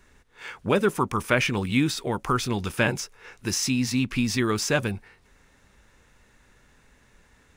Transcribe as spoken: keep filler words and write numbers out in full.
Whether for professional use or personal defense, the C Z P zero seven